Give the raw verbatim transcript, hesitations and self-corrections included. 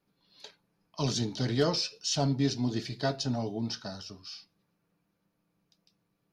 Els interiors s'han vist modificats en alguns casos.